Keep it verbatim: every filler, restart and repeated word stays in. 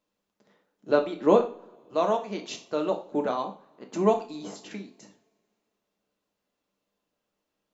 Lermit Road, Lorong H Telok Kurau and Jurong East Street.